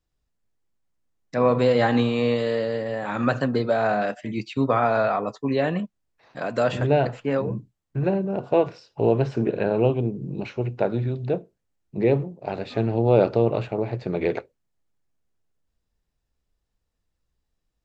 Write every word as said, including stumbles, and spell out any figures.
هو بي يعني آه، عامة بيبقى في اليوتيوب ع- على طول يعني. آه، ده أشهر حاجة لا فيها هو. لا لا خالص، هو بس ج- الراجل المشهور بتاع اليوتيوب ده جابه علشان هو يعتبر أشهر واحد في مجاله.